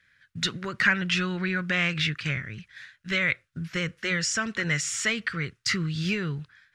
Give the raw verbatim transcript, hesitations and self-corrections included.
what kind of jewelry or bags you carry. There, that there's something that's sacred to you